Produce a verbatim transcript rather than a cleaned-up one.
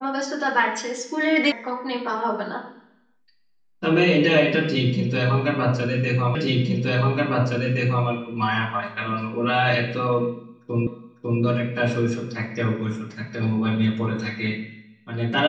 কর্মব্যস্ততা বাড়ছে, স্কুলের দিন কখনোই পাওয়া হবে না। তবে এটা এটা ঠিক, কিন্তু এখনকার বাচ্চাদের দেখো আমার ঠিক কিন্তু এখনকার বাচ্চাদের দেখো আমার খুব মায়া হয়, কারণ ওরা এত সুন্দর সুন্দর একটা শৈশব থাকতেও কৈশোর থাকতে মোবাইল নিয়ে পড়ে থাকে। মানে তারা